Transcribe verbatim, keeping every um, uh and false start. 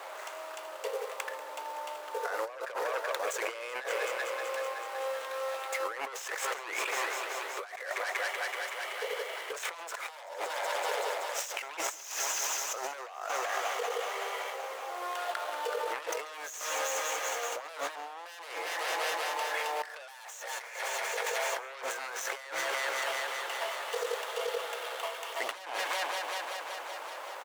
And welcome, welcome once again to Rainbow Six three. Blacker, blacker, blacker. This one's called Streets of Mirage. And it is one of the many classic boards in this game.